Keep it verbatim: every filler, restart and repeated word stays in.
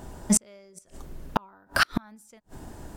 are constant